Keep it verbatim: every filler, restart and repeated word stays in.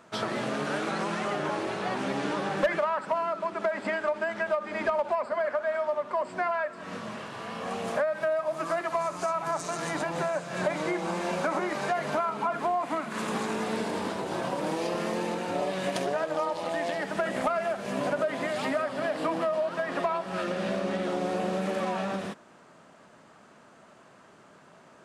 Peter Haasma moet een beetje erom denken dat hij niet alle passen mee gaat nemen, want het kost snelheid. En uh, op de tweede plaats daarachter is het uh, Equipe de Vries Dijkstra uit Worven. We zijn er al, het is eerst een beetje glijden en een beetje de juiste weg zoeken op deze baan.